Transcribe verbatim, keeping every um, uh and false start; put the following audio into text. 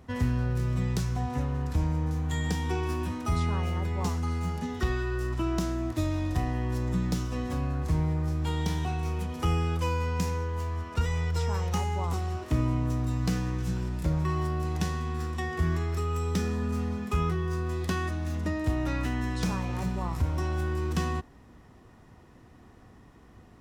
Triad walk. Triad walk. Triad walk.